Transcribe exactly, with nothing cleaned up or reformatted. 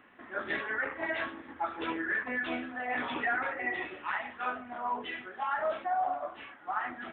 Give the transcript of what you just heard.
Right there, I put it right there in there, I don't know, but I don't know.